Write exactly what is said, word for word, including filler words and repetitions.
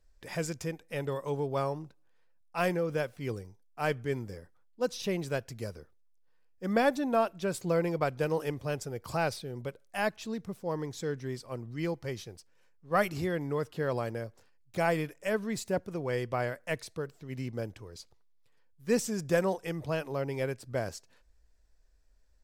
hesitant and or overwhelmed? I know that feeling. I've been there. Let's change that together. Imagine not just learning about dental implants in a classroom, but actually performing surgeries on real patients right here in North Carolina, guided every step of the way by our expert three D mentors. This is dental implant learning at its best.